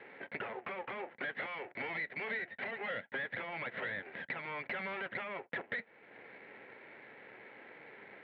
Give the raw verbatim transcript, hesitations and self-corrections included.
Go, go, go. Let's go. Move it, move it. Forward. Let's go, my friends. Come on, come on, let's go.